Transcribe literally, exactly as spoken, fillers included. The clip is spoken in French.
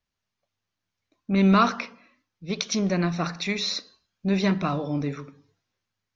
Mais Marc, victime d'un infarctus, ne vient pas au rendez-vous.